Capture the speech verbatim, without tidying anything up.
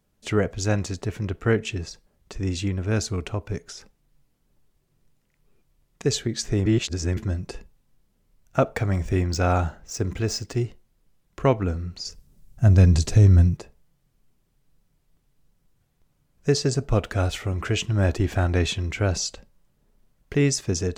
to represent as different approaches to these universal topics. This week's theme is movement. Upcoming themes are simplicity, problems, and entertainment. This is a podcast from Krishnamurti Foundation Trust. Please visit